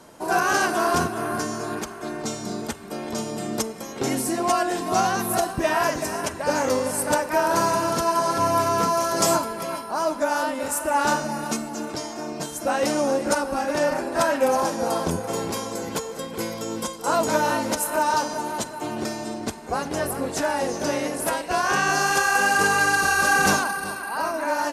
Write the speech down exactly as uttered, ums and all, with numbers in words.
И всего лишь двадцать пять дару стакан. Афганистан. Стою утром по вертолетам. Афганистан. По мне скучает жизнь.